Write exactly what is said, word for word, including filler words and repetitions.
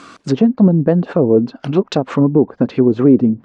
The gentleman bent forward and looked up from a book that he was reading.